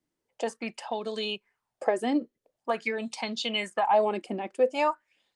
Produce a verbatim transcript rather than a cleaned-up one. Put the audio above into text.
Just be totally present. Like your intention is that I want to connect with you.